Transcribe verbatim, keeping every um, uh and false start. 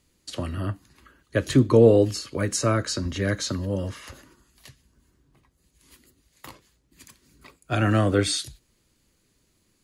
This one, huh? Got two golds, White Sox and Jackson Wolf. I don't know, there's